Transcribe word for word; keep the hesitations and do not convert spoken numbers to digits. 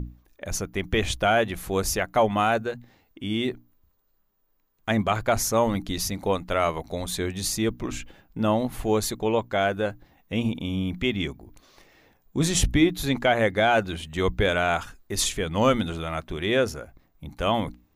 essa tempestade fosse acalmada e a embarcação em que se encontrava com os seus discípulos não fosse colocada em, em perigo. Os espíritos encarregados de operar esses fenômenos da natureza, então,